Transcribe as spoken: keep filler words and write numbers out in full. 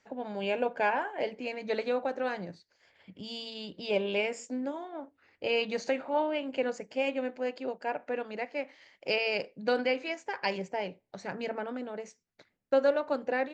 como muy alocada. Él tiene, yo le llevo cuatro años y, y él es, no, eh, yo estoy joven, que no sé qué, yo me puedo equivocar, pero mira que eh, donde hay fiesta, ahí está él. O sea, mi hermano menor es todo lo contrario